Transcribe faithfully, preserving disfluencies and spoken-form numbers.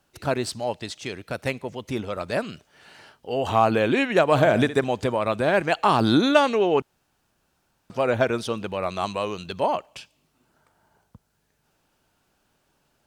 karismatisk kyrka. Tänk att få tillhöra den. Och halleluja, vad härligt det måste vara där med alla nåd. Var det Herrens underbara namn, var underbart.